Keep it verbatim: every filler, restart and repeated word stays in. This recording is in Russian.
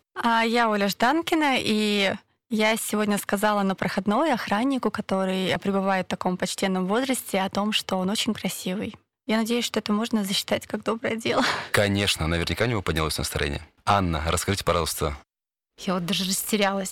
Я Оля Жданкина, и я сегодня сказала на проходной охраннику, который пребывает в таком почтенном возрасте, о том, что он очень красивый. Я надеюсь, что это можно засчитать как доброе дело. Конечно, наверняка у него поднялось настроение. Анна, расскажите, пожалуйста. Я вот даже растерялась.